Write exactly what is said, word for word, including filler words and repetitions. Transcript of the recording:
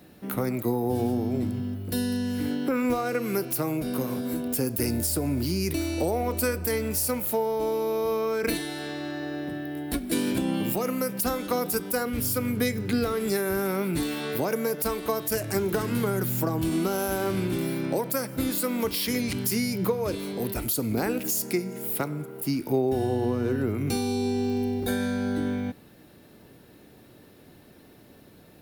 Kan gå varme tanker til den som gir og til den som får. Varme tanker til dem som bygde landet, varme tanker til en gammel flamme, og til hun som måtte skilt i går, og dem som elsker femti år.